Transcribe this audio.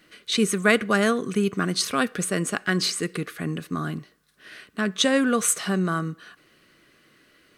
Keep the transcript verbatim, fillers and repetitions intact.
She's a Red Whale lead managed Thrive presenter and she's a good friend of mine. Now, Jo lost her mum